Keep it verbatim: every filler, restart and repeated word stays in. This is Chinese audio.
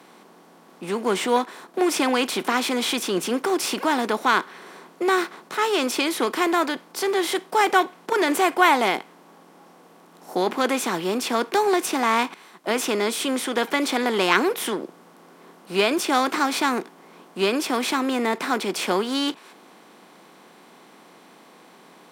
如果说目前为止发生的事情已经够奇怪了的话，那他眼前所看到的真的是怪到不能再怪了。活泼的小圆球动了起来，而且呢，迅速的分成了两组。圆球套上，圆球上面呢套着球衣。